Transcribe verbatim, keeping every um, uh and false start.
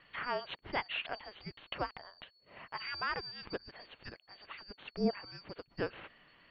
has finished and his lips tightened, and the amount of movement with his foot as if he would spawn her move with a biff